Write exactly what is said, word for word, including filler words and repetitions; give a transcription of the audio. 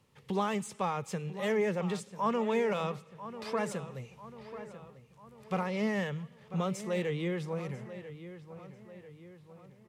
blind spots and areas I'm just unaware of presently. But I am months later, years later.